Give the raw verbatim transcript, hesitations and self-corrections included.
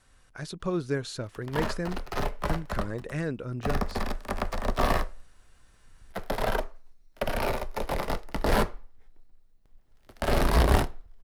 I suppose their suffering makes them unkind and unjust.